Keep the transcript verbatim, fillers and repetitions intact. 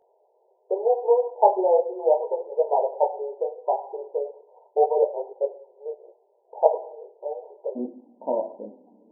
The movement popularity was also driven by the population's frustration over the political instability and corruption.